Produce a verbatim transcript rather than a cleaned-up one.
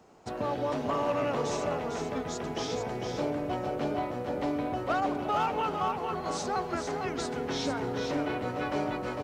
Well, one morning in the summer, used to shine. Well, one morning in the summer, used to shine.